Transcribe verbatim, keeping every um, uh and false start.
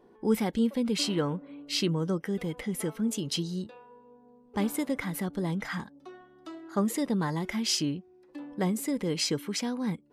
五彩缤纷的市容是摩洛哥的特色风景之一，白色的卡萨布兰卡，红色的马拉喀什，蓝色的舍夫沙万